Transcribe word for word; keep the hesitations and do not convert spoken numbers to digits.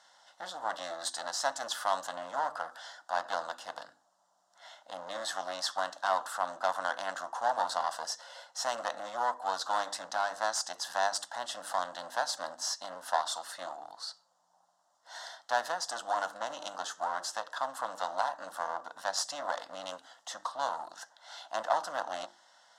Here's a word used in a sentence from The New Yorker by Bill McKibben. A news release went out from Governor Andrew Cuomo's office saying that New York was going to divest its vast pension fund investments in fossil fuels. Divest is one of many English words that come from the Latin verb vestire, meaning to clothe, and ultimately